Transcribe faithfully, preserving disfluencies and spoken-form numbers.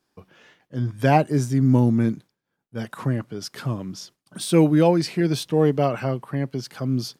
And that is the moment that Krampus comes. So we always hear the story about how Krampus comes